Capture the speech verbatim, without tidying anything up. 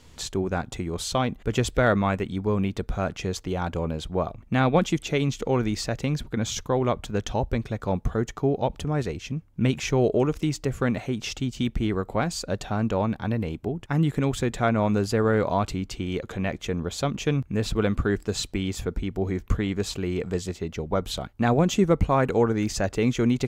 install that to your site, but just bear in mind that you will need to purchase the add-on as well. Now, once you've changed all of these settings, we're going to scroll up to the top and click on Protocol Optimization. Make sure all of these different H T T P requests are turned on and enabled, and you can also turn on the zero R T T connection resumption. This will improve the speeds for people who've previously visited your website. Now, once you've applied all of these settings, you'll need to